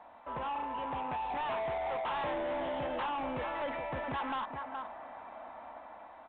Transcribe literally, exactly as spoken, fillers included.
Don't give me my shot. So fine, leave me alone. This place is not my, not my.